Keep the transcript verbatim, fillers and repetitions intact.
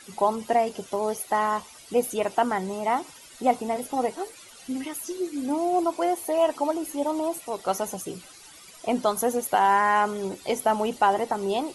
en contra y que todo está de cierta manera, y al final es como de, ¡ah! No era así, no, no puede ser, ¿cómo le hicieron esto? Cosas así. Entonces está, está muy padre también,